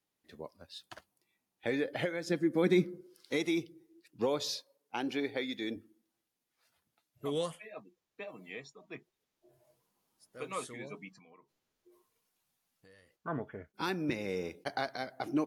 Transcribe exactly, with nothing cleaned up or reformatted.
to work this. How, how is everybody? Eddie, Ross, Andrew, how you doing? Better, better than yesterday. Still but not as good as it'll be tomorrow. Yeah. I'm okay. I'm. Uh, I, I, I've not